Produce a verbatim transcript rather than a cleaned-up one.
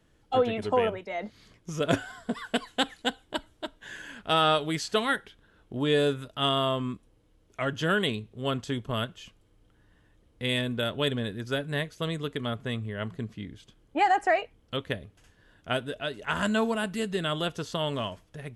Oh, you totally band. did. So, uh, we start with um, our Journey one two punch. And uh, wait a minute, is that next? Let me look at my thing here. I'm confused. Yeah, that's right. Okay. Uh, I, I know what I did then. I left a song off. Daggone